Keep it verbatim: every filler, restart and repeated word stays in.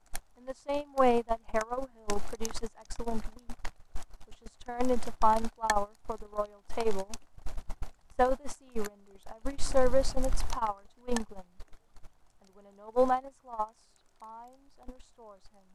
in the same way that Harrow Hill produces excellent wheat, which is turned into fine flour for the royal table, so the sea renders every service in its power to England, and when a nobleman is lost, finds and restores him.